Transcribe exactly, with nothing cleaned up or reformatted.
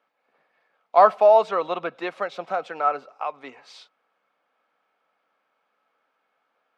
Our falls are a little bit different. Sometimes they're not as obvious.